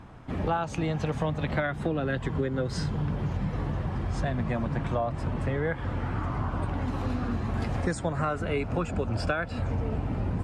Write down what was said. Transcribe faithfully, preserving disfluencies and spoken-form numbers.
Lastly, into the front of the car, full electric windows. Same again with the cloth interior. This one has a push button start.